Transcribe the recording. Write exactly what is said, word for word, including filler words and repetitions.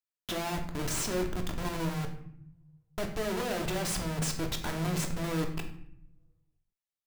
Jack would sleep at home, but there were adjustments which I must make.